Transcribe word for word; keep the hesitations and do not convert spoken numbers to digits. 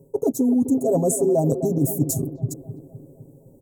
Lokacin hutun ƙaramar sallah na Eid al-Fitr